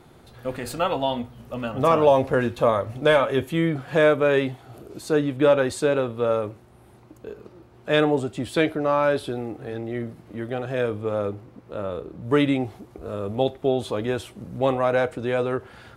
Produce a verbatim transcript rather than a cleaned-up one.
Okay, so not a long amount of not time. Not a long period of time. Now, if you have a, say you've got a set of uh, animals that you've synchronized and, and you, you're going to have uh, uh, breeding uh, multiples, I guess, one right after the other,